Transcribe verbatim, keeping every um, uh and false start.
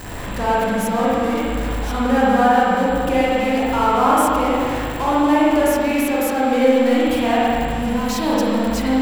हमरा द्वारा बुक कयल गेल आवासके ऑनलाइन तस्वीर सबसँ मेल नहि खायब निराशाजनक छै।